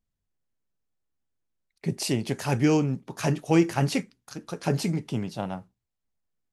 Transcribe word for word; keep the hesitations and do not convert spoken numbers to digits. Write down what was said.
그치. 좀 가벼운, 간, 거의 간식, 가- 간식 느낌이잖아.